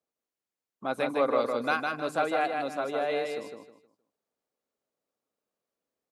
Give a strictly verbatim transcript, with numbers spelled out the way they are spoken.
Más engorroso. Nah, no sabía, no sabía eso.